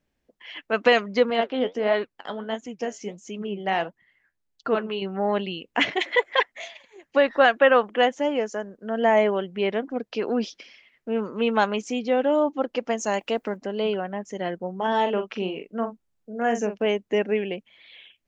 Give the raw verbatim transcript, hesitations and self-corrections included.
Pe- Pero yo mira que yo tuve al- una situación similar con mi Molly. Fue cua- pero gracias a Dios a- nos la devolvieron porque, uy, mi, mi mami sí lloró porque pensaba que de pronto le iban a hacer algo malo, que no, no, eso fue terrible.